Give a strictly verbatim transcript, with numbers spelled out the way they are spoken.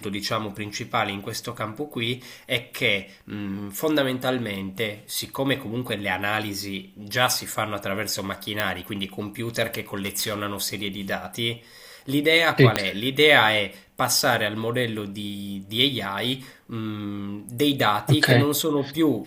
diciamo principale in questo campo qui è che mh, fondamentalmente, siccome comunque le analisi già si fanno attraverso macchinari, quindi computer che collezionano serie di dati, l'idea sì. qual è? L'idea è passare al modello di, di A I mh, dei dati okay. che non sono più